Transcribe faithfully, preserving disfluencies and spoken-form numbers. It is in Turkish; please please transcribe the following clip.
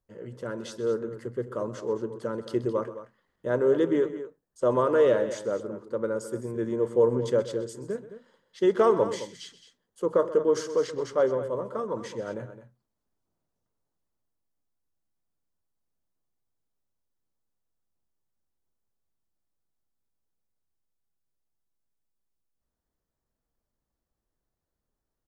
Bir tane işte öyle bir köpek kalmış. Orada bir tane kedi var. Yani öyle bir zamana yaymışlardır muhtemelen senin dediğin o formül çerçevesinde. Şey kalmamış hiç. Sokakta boş başıboş hayvan falan kalmamış yani.